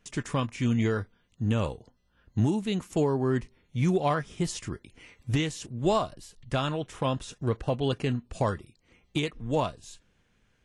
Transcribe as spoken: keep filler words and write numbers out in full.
Mister Trump Junior, no. Moving forward, you are history. This was Donald Trump's Republican Party. It was